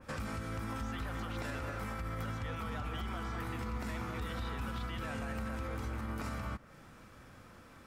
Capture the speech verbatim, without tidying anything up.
sicherzustellen ist, dass wir nur ja niemals mit diesem fremden Ich in der Stille allein sein müssen.